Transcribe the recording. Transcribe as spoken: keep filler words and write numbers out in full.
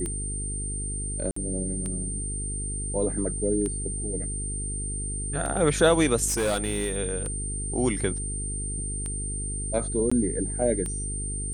آه، واضح انك كويس في الكورة. يعني مش قوي بس يعني آه، قول كده. عارف تقول لي الحارس